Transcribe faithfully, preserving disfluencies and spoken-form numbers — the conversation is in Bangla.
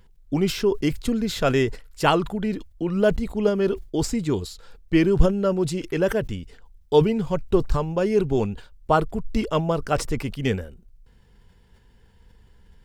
উনিশশো একচল্লিশ সালে চালকুডির উল্লাটিকুলামের ওসি জোস পেরুভান্নামুঝি এলাকাটি অবিনহট্ট থামবাইয়ের বোন পারকুট্টি আম্মার কাছ থেকে কিনে নেন।